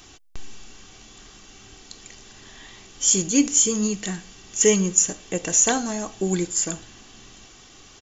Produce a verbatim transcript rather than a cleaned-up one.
сидит зенита ценится эта самая улица